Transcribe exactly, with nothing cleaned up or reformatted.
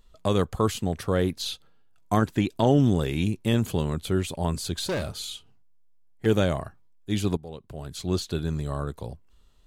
other personal traits aren't the only influencers on success. Here they are. These are the bullet points listed in the article.